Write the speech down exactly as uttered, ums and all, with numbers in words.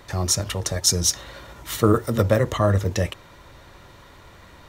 in Central Texas for the better part of a decade.